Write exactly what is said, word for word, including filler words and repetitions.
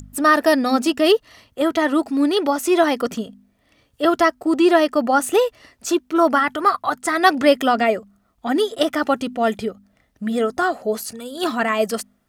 राजमार्ग नजिकै एउटा रुखमुनि बसिरहेको थिएँ, एउटा कुदिरहेको बसले चिप्लो बाटोमा अचानक ब्रेक लगायो अनि एकापट्टि पल्ट्यो। मेरो त होस नै हराएजस्तो।